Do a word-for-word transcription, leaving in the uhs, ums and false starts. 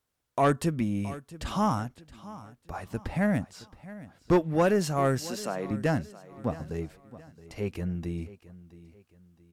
are to be taught by the parents. But what has our society done? Well, they've taken the